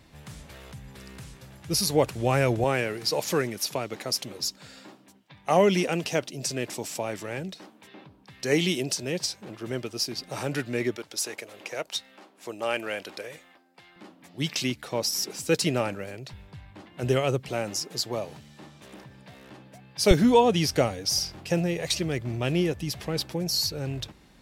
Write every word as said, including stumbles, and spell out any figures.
This is what WireWire is offering its fiber customers. Hourly uncapped internet for five rand, daily internet, and remember this is one hundred megabit per second uncapped, for nine rand a day. Weekly costs thirty-nine rand, and there are other plans as well. So who are these guys? Can they actually make money at these price points? And